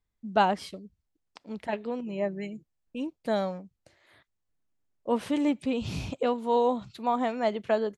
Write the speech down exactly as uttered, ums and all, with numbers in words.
Baixo. Muita agonia, velho. Então, ô Felipe, eu vou tomar um remédio pra dor de